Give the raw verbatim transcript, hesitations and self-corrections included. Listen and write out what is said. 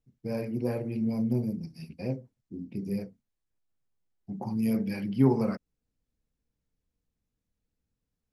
vergiler bilmem ne nedeniyle ülkede bu konuya vergi olarak